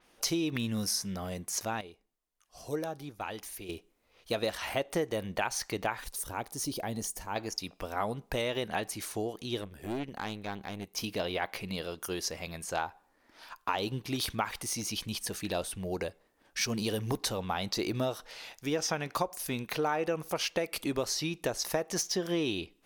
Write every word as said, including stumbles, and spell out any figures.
T neun zwei. Holla die Waldfee. Ja, wer hätte denn das gedacht, fragte sich eines Tages die Braunbärin, als sie vor ihrem Höhleneingang eine Tigerjacke in ihrer Größe hängen sah. Eigentlich machte sie sich nicht so viel aus Mode. Schon ihre Mutter meinte immer, wer seinen Kopf in Kleidern versteckt, übersieht das fetteste Reh.